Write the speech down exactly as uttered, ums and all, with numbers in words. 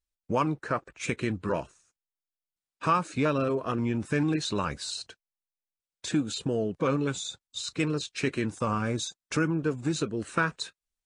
one cup chicken broth. Half yellow onion thinly sliced. two small boneless, skinless chicken thighs, trimmed of visible fat.